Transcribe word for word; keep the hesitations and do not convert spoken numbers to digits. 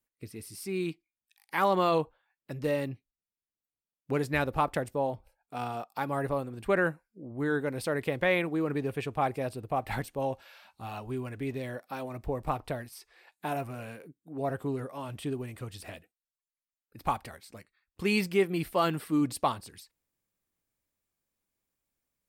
against the S E C, Alamo, and then what is now the Pop-Tarts Bowl. Uh, I'm already following them on Twitter. We're going to start a campaign. We want to be the official podcast of the Pop-Tarts Bowl. Uh, we want to be there. I want to pour Pop-Tarts out of a water cooler onto the winning coach's head. It's Pop-Tarts. Like, please give me fun food sponsors.